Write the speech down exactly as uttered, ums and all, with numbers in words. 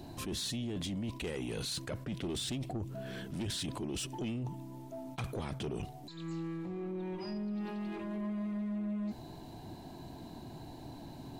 Profecia de Miqueias, capítulo cinco, versículos um a quatro.